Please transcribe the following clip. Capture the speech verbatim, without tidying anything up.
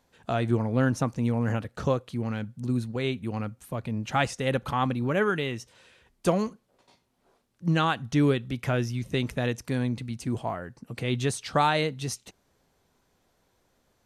Uh, if you want to learn something, you want to learn how to cook, you want to lose weight, you want to fucking try stand-up comedy, whatever it is, don't not do it because you think that it's going to be too hard. Okay, just try it. Just